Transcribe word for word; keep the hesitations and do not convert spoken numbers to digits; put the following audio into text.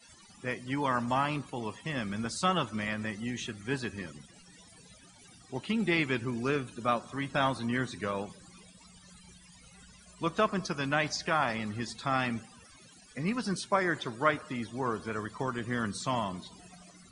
that you are mindful of him, and the Son of Man, that you should visit him. Well, King David, who lived about three thousand years ago, looked up into the night sky in his time, and he was inspired to write these words that are recorded here in Psalms.